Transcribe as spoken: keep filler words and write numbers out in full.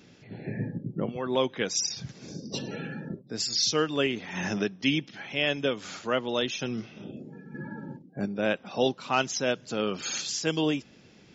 No more locusts. This is certainly the deep hand of Revelation, and that whole concept of simile